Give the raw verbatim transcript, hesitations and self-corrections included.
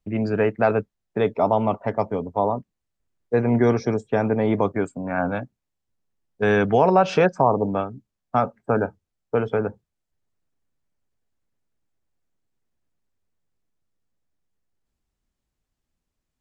Dediğimiz raidlerde direkt adamlar tek atıyordu falan. Dedim görüşürüz, kendine iyi bakıyorsun yani. Ee, bu aralar şeye sardım ben. Ha söyle. Söyle söyle.